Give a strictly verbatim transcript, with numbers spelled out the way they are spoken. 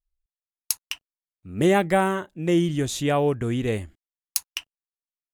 Mĩanga nĩ irio cia ũndũire.